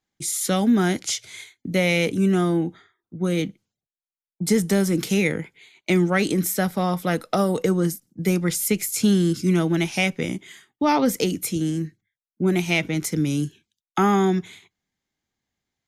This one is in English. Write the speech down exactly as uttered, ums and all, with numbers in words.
so much that, you know, would just doesn't care and writing stuff off like, oh, it was, they were sixteen, you know, when it happened. Well, I was eighteen when it happened to me. Um,